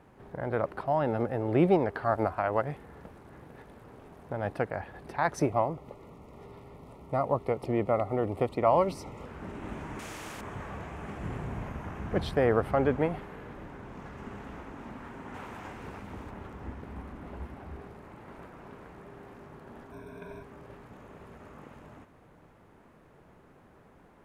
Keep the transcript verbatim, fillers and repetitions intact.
I ended up calling them and leaving the car on the highway. Then I took a taxi home. That worked out to be about one hundred fifty dollars, which they refunded me.